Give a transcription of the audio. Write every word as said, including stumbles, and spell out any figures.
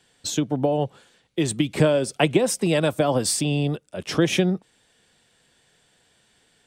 Super Bowl is because I guess the N F L has seen attrition